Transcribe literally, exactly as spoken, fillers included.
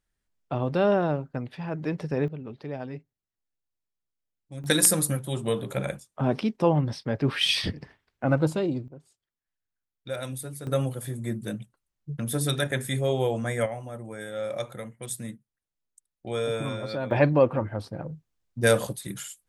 اهو ده. كان في حد انت تقريبا اللي قلت لي عليه. وانت لسه ما سمعتوش برضو كالعادة. اكيد طبعا ما سمعتوش. انا بسيف بس. لا، المسلسل دمه خفيف جدا. المسلسل ده كان فيه هو ومي عمر وأكرم حسني، اكرم حسني، انا وده بحب اكرم حسني قوي. خطير.